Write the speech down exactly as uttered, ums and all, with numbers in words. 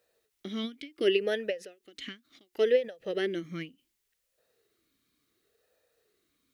হওঁতে কলিমন বেজৰ কথা সকলোৱে নভবা নহয়।